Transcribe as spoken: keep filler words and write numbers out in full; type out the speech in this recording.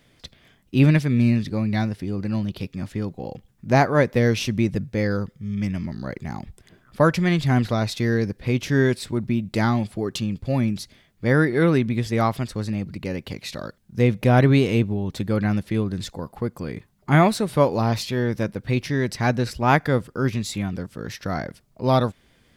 even if it means going down the field and only kicking a field goal. That right there should be the bare minimum right now. Far too many times last year, the Patriots would be down fourteen points very early because the offense wasn't able to get a kickstart. They've got to be able to go down the field and score quickly. I also felt last year that the Patriots had this lack of urgency on their first drive. A lot of